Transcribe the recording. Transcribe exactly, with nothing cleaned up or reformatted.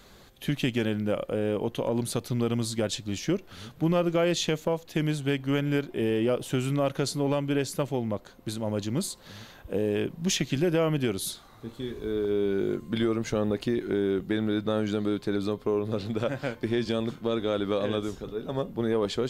Türkiye genelinde e, oto alım satımlarımız gerçekleşiyor. Bunlar da gayet şeffaf, temiz ve güvenilir, e, ya, sözünün arkasında olan bir esnaf olmak bizim amacımız. E, bu şekilde devam ediyoruz. Peki e, biliyorum şu andaki e, benimle de daha önceden böyle televizyon programlarında bir heyecanlık var galiba anladığım evet. kadarıyla, ama bunu yavaş yavaş